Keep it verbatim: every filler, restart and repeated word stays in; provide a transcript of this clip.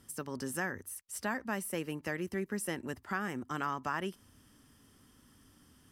desserts. Start by saving thirty-three percent with Prime on all body